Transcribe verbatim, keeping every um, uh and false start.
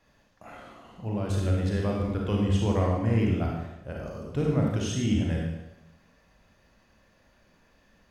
olla esillä, niin se ei välttämättä toimi suoraan meillä. Törmäätkö siihen,